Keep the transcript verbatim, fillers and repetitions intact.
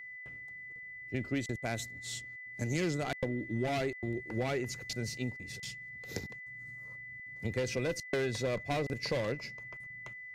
to increase its capacitance. And here's the idea why why its capacitance increases. Okay, so let's say there is a positive charge